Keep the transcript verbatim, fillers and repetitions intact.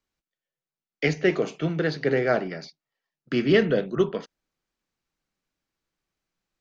Es de costumbres gregarias, viviendo en grupos